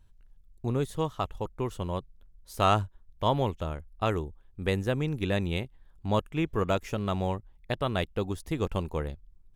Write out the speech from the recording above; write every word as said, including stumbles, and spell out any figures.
ঊনৈশ শ সাতসত্তৰ চনত শ্বাহ, টম অলটাৰ আৰু বেঞ্জামিন গিলানিয়ে মটলী প্ৰডাকচন নামৰ এটা নাট্যগোষ্ঠী গঠন কৰে।